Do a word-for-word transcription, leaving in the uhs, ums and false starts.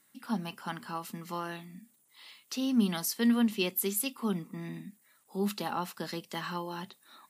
Comic-Con kaufen wollen. T minus fünfundvierzig Sekunden, ruft der aufgeregte Howard